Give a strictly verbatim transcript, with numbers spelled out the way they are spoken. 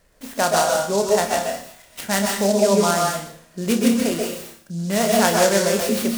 Discover your passion. Transform your mind. Live with peace. Nurture your relationship